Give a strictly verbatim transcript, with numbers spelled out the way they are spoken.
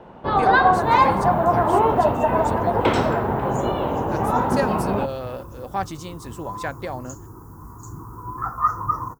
调度是非常快速，节奏是非常快的。那这样子的呃花旗基金指数往下掉呢？